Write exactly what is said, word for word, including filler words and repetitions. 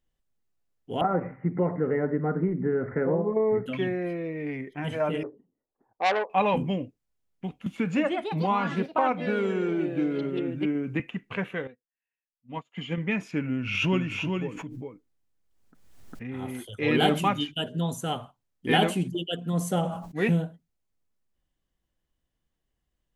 Ouais, je supporte le Real de Madrid, euh, frérot. OK, Donc, réali hashtag. alors alors bon, pour tout se dire, moi, j'ai pas de de de d'équipe préférée. Moi, ce que j'aime bien, c'est le joli joli football Ah, et frérot, et là, le tu dis match maintenant ça. et Là, le tu dis maintenant ça. oui?